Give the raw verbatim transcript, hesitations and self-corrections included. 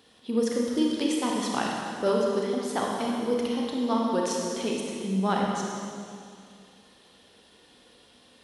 He was completely satisfied both with himself and with Captain Lockwood's taste in wines.